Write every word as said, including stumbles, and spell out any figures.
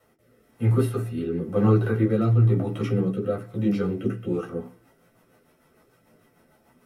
In questo film va inoltre rivelato il debutto cinematografico di John Turturro.